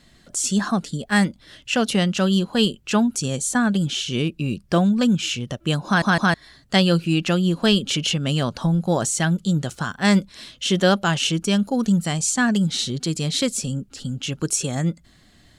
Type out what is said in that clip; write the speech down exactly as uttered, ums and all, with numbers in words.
七号提案授权州议会终结夏令时与冬令时的变换，但由于州议会迟迟没有通过相应的法案，使得把时间固定在夏令时这件事情停滞不前。